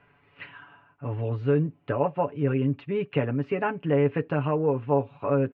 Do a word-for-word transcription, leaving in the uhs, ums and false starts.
Wir sind da für irgendwie, können wir sie dann leben, da haben wir